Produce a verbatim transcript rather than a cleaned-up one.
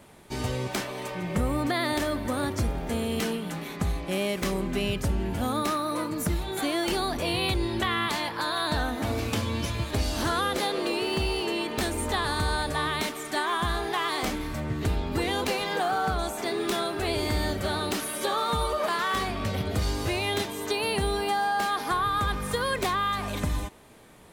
No matter what you think, it won't be too long till you're in my arms. Underneath the starlight, starlight, we'll be lost in the rhythm so right. Feel it steal your heart tonight.